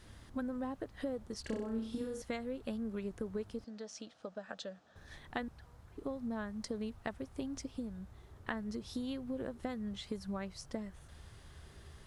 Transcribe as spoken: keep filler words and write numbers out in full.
When the rabbit heard the story, he was very angry at the wicked and deceitful badger, and told the old man to leave everything to him, and he would avenge his wife's death.